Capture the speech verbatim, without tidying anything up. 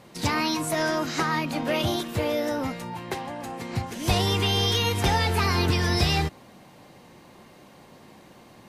Trying so hard to break through. Maybe it's your time to live.